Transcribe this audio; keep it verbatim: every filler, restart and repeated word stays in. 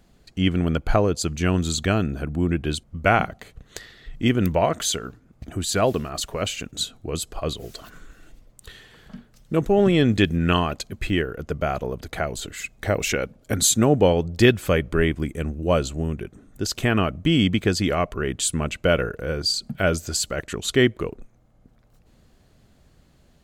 even when the pellets of Jones's gun had wounded his back. Even Boxer, who seldom asked questions, was puzzled. Napoleon did not appear at the Battle of the Cowshed, and Snowball did fight bravely and was wounded. This cannot be because he operates much better as, as the spectral scapegoat.